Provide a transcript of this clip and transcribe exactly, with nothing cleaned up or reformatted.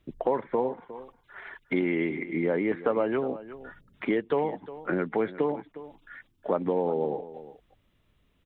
corzo, y, y ahí estaba yo, quieto, en el puesto, cuando